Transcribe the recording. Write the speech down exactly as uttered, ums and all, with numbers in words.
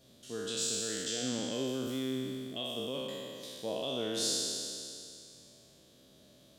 were just a very general overview of the book, while others